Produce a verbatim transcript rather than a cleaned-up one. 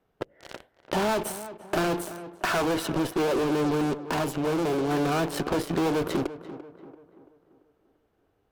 That's, that's how we're supposed to be at women when, as women, we're not supposed to be able to